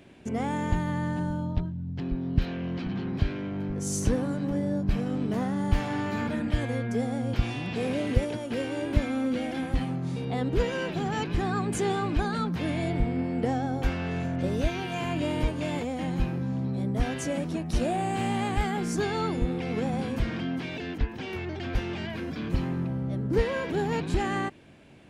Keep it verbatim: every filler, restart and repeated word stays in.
Now the sun will come out another day, yeah, yeah, yeah, yeah, yeah. And bluebird come to my window, yeah, yeah, yeah, yeah. And I'll take your cares away. And bluebird drive